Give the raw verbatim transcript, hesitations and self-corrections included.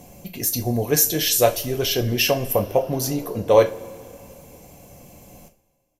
ist die humoristisch-satirische Mischung von Popmusik und deutschem